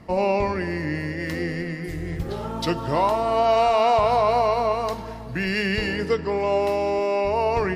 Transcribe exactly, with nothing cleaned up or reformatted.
Glory to God be the glory.